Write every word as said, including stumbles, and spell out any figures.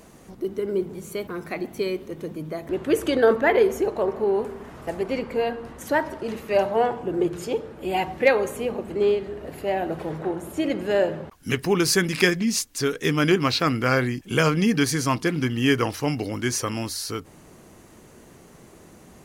de deux mille dix-sept en qualité d'autodidacte. Mais puisqu'ils n'ont pas réussi au concours, ça veut dire que soit ils feront le métier et après aussi revenir faire le concours, s'ils veulent. Mais pour le syndicaliste Emmanuel Machandari, l'avenir de ces centaines de milliers d'enfants burundais s'annonce